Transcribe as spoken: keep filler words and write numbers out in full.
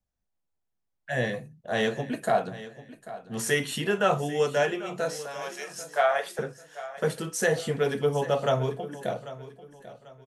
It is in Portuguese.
É, aí é complicado. Você tira da rua, dá alimentação, às vezes castra, faz tudo certinho para depois voltar para a rua, é complicado.